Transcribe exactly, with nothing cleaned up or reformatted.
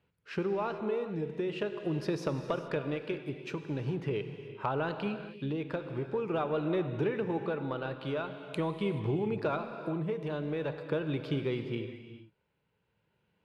शुरुआत में निर्देशक उनसे संपर्क करने के इच्छुक नहीं थे। हालांकि लेखक विपुल रावल ने दृढ़ होकर मना किया क्योंकि भूमिका उन्हें ध्यान में रखकर लिखी गई थी।